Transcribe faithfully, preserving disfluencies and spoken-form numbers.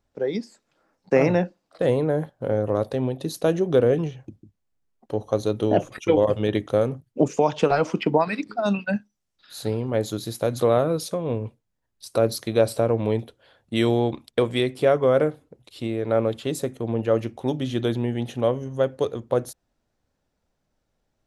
pra isso? Tem, Ah, né? tem, né? É, lá tem muito estádio grande por causa do É, porque futebol o, americano. o forte lá é o futebol americano, né? Sim, mas os estádios lá são estádios que gastaram muito. E o, eu vi aqui agora que na notícia que o Mundial de Clubes de dois mil e vinte e nove vai, po- pode